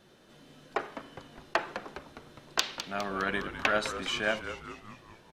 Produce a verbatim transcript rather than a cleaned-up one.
Now we're ready to press the shaft